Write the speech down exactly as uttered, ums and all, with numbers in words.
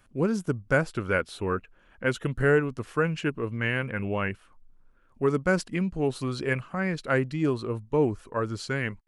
What is the best of that sort, as compared with the friendship of man and wife, where the best impulses and highest ideals of both are the same?